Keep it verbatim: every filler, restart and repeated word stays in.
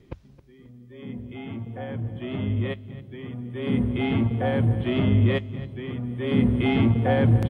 F G